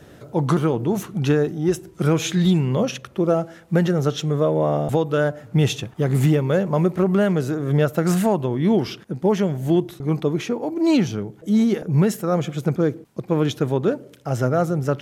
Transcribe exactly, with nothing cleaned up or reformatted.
ogrodów, gdzie jest roślinność, która będzie nam zatrzymywała wodę w mieście. Jak wiemy, mamy problemy z, w miastach z wodą już. Poziom wód gruntowych się obniżył i my staramy się przez ten projekt odprowadzić te wody, a zarazem zacząć